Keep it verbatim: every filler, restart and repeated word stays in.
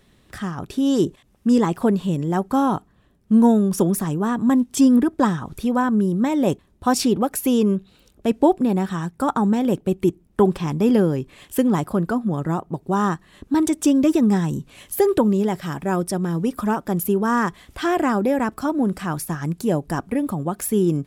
ข่าวที่มีหลายคนเห็นแล้วก็งงสงสัยว่ามันจริงหรือเปล่าที่ว่ามีแม่เหล็กพอฉีดวัคซีนไปปุ๊บเนี่ยนะคะก็เอาแม่เหล็กไปติดตรงแขนได้เลยซึ่งหลายคนก็หัวเราะบอกว่ามันจะจริงได้ยังไงซึ่งตรงนี้แหละค่ะเราจะมาวิเคราะห์กันซิว่าถ้าเราได้รับข้อมูลข่าวสารเกี่ยวกับเรื่องของวัคซีน